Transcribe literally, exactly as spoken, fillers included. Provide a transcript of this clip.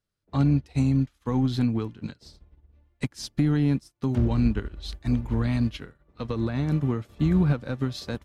untamed frozen wilderness, experience the wonders and grandeur of a land where few have ever set